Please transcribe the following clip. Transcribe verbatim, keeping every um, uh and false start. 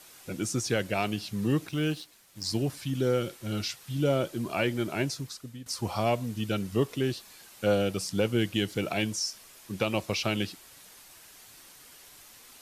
dann ist es ja gar nicht möglich, so viele äh, Spieler im eigenen Einzugsgebiet zu haben, die dann wirklich äh, das Level G F L eins und dann auch wahrscheinlich